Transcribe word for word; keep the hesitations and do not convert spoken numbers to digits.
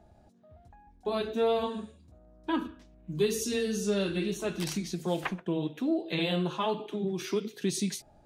But um, yeah, this is uh, the Insta three sixty from Crypto two and how to shoot three sixty.